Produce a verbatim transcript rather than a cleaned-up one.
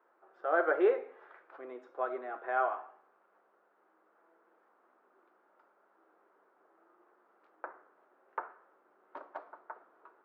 So over here, we need to plug in our power.